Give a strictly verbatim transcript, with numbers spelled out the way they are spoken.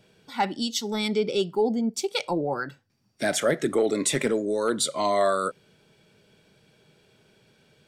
have each landed a Golden Ticket Award. That's right. The Golden Ticket Awards are